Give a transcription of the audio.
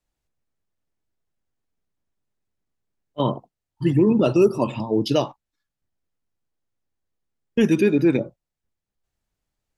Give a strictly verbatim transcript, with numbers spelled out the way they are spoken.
哦，这游泳馆都有烤肠，我知道。对的，对的，对的。